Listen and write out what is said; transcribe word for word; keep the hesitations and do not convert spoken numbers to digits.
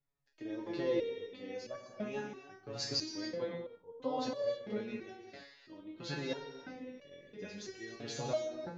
Creo que lo que es la comida, hay cosas que se pueden, bueno, o todo se puede comprar en línea. Lo único sería, eh, ya si usted quiere ir a un restaurante,